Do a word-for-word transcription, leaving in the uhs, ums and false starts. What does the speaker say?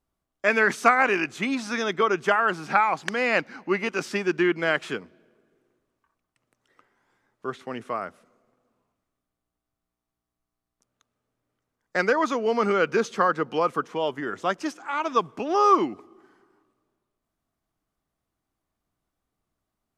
And they're excited that Jesus is going to go to Jairus' house. Man, we get to see the dude in action. Verse twenty-five. And there was a woman who had a discharge of blood for twelve years. Like just out of the blue.